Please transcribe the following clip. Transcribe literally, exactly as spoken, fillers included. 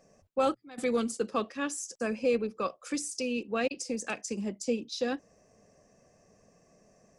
Welcome everyone to the podcast. So here we've got Christy Waite, who's acting head teacher.